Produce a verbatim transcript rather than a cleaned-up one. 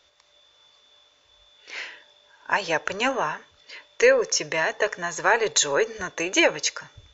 А я поняла. Ты у тебя так назвали Джой, но ты девочка.